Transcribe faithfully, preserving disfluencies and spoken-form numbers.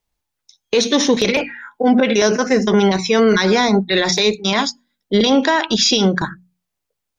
Esto sugiere un periodo de dominación maya entre las etnias lenca y xinca.